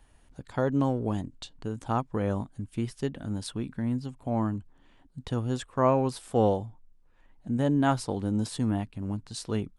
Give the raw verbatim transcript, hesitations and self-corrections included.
The cardinal went to the top rail and feasted on the sweet grains of corn until his craw was full, and then nestled in the sumac and went to sleep.